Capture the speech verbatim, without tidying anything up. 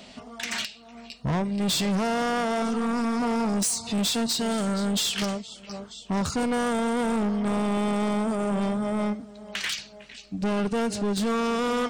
آب میشی هر روز پیش چشمم، آخه نه دردت به جان